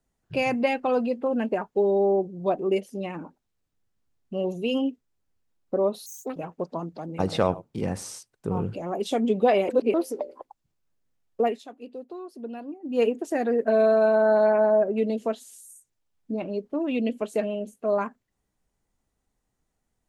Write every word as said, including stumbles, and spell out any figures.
Oke deh kalau gitu nanti aku buat listnya moving terus ya aku tonton ya Light Shop, besok. yes, betul. Oke, Light Shop juga ya. Terus Light Shop itu tuh sebenarnya dia itu seri uh, universe-nya itu universe yang setelah